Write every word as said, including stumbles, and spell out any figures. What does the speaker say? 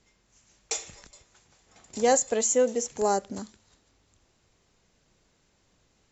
я спросил бесплатно